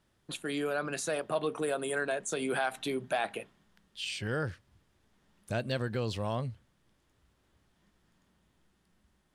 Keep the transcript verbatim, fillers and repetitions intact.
for you, and I'm going to say it publicly on the internet, so you have to back it. Sure. That never goes wrong.